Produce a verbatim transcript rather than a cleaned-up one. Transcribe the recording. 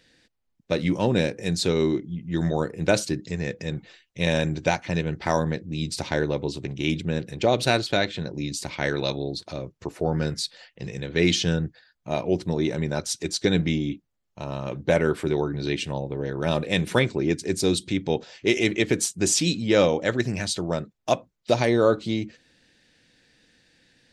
but you own it. And so you're more invested in it. And, and that kind of empowerment leads to higher levels of engagement and job satisfaction. It leads to higher levels of performance and innovation. Uh, ultimately, I mean, that's, it's going to be uh, better for the organization all the way around. And frankly, it's, it's those people, if, if it's the C E O, everything has to run up the hierarchy.